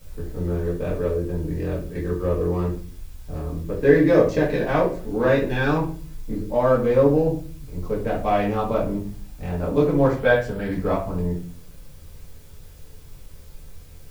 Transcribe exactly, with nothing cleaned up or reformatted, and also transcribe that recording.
if you're familiar with that, rather than the uh, bigger brother one. Um, but there you go. Check it out right now. These are available. You can click that Buy Now button and uh, look at more specs and maybe drop one in your